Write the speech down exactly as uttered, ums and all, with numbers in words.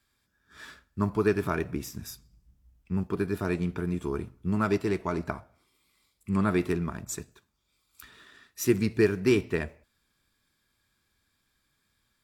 Non potete fare business, non potete fare gli imprenditori, non avete le qualità, non avete il mindset. Se vi perdete